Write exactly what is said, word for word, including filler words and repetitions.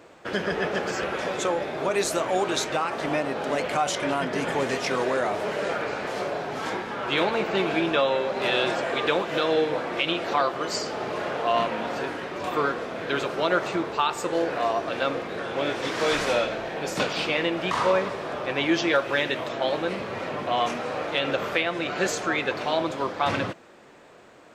So what is the oldest documented Lake Koshkonong decoy that you're aware of? The only thing we know is we don't know any carvers. Um, to, for there's a one or two possible. Uh, a num one of the decoys, uh, this is a Shannon decoy, and they usually are branded Tallman. Um, in the family history, the Tallmans were prominent.